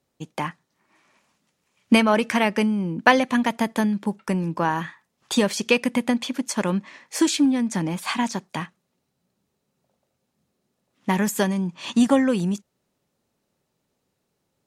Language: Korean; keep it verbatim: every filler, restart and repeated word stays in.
있다. 내 머리카락은 빨래판 같았던 복근과 티 없이 깨끗했던 피부처럼 수십 년 전에 사라졌다. 나로서는 이걸로 이미